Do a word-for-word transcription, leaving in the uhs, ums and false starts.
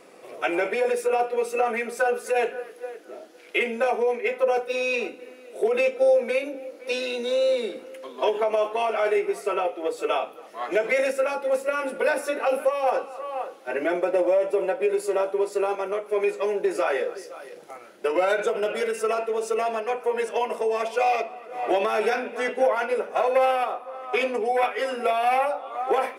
And Nabi alayhi salatu wasalam himself said, Innahum itrati khuliku min tini. Aw kama qala alayhi salatu wasalam. Nabi alayhi salatu wasalam's blessed alfaz. And remember, the words of Nabi alayhi salatu wasalam are not from his own desires. The words of Nabi alayhi salatu wasalam are not from his own khawashat. وَمَا يَنْتِقُ عَنِ الْهَوَىٰ إِنْ هُوَ إِلَّا وَحْيٌ